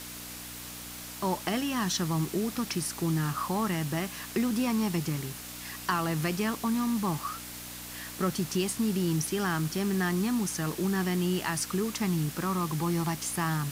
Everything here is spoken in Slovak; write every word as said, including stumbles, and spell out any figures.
O Eliášovom útočisku na Chorebe ľudia nevedeli, ale vedel o ňom Boh. Proti tiesnivým silám temna nemusel unavený a skľúčený prorok bojovať sám.